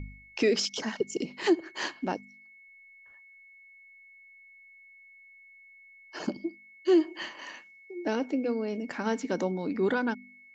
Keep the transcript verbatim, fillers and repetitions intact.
교육시켜야지. 맞 나 같은 경우에는 강아지가 너무 요란한